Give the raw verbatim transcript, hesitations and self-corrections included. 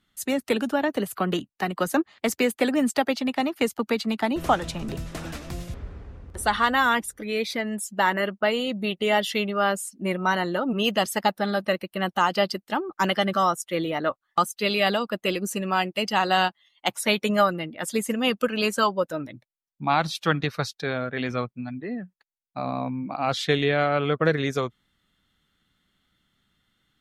SBS Telugu ద్వారా తెలుసుకోండి. దానికోసం ఎస్బీఎస్ తెలుగు ఇన్స్టా పేజీని కానీ ఫేస్బుక్ పేజీని కానీ ఫాలో చేయండి. సహానా ఆర్ట్స్ క్రియేషన్స్ బ్యానర్ పై బీటీఆర్ శ్రీనివాస్ నిర్మాణంలో మీ దర్శకత్వంలో తెరకెక్కిన తాజా చిత్రం అనగనగా ఆస్ట్రేలియాలో. ఆస్ట్రేలియాలో ఒక తెలుగు సినిమా అంటే చాలా ఎక్సైటింగ్ గా ఉందండి. అసలు ఈ సినిమా ఎప్పుడు release అవబోతోందండి? March twenty first release అవుతుందండి. ఆస్ట్రేలియాలో కూడా రిలీజ్ అవుతుంది.